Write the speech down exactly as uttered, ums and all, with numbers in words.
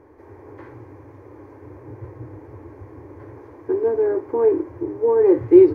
Another point awarded. These